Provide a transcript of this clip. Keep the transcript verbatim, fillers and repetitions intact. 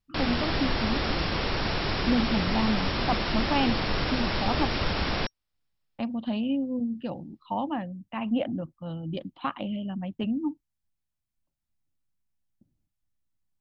không tốt như thế. Nên thành ra là tập thói quen nhưng mà khó thật. Em có thấy kiểu khó mà cai nghiện được ờ, điện thoại hay là máy tính không?